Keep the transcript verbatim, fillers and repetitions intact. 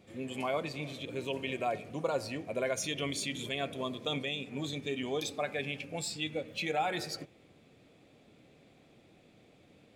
um dos maiores índices de resolubilidade do Brasil. A Delegacia de Homicídios vem atuando também nos interiores para que a gente consiga tirar esses